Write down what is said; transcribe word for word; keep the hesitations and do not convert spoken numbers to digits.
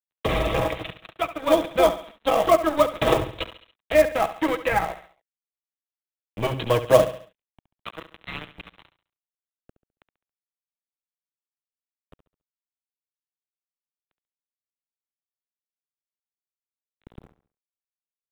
Drop the weapon. No, no. Drop your weapon. Hands up. Do it now. Move to my front.